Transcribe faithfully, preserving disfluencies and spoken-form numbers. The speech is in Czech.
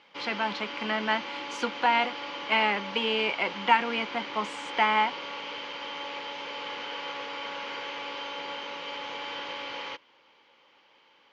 Třeba řekneme, super, vy darujete posté.